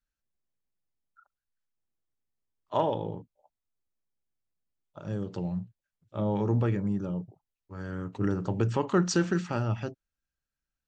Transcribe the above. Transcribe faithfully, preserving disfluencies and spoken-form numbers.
اه ايوه طبعا. آه، اوروبا جميله وكل ده. طب بتفكر تسافر في حته